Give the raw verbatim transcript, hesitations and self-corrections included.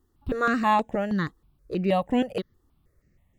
Pema ha akron na aduɔkron.